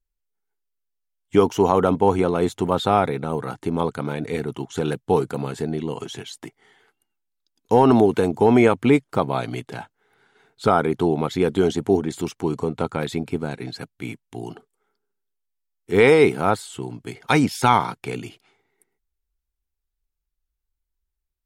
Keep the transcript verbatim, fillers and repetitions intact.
Juoksuhaudan pohjalla istuva Saari naurahti Malkamäen ehdotukselle poikamaisen iloisesti. On muuten komia plikka vai mitä? Saari tuumasi ja työnsi puhdistuspuikon takaisin kiväärinsä piippuun. Ei hassumpi, ai saakeli.